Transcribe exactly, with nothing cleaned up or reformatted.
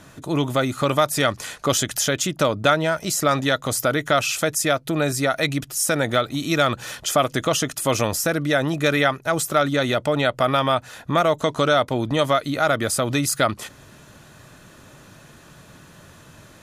Urugwaj i Chorwacja. Koszyk trzeci to Dania, Islandia, Kostaryka, Szwecja, Tunezja, Egipt, Senegal i Iran. Czwarty koszyk tworzą Serbia, Nigeria, Australia, Japonia, Panama, Maroko, Korea Południowa i Arabia Saudyjska.